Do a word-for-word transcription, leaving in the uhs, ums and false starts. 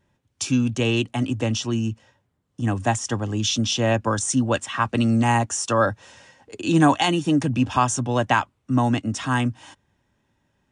to date and eventually, you know, vest a relationship or see what's happening next, or, you know, anything could be possible at that moment in time.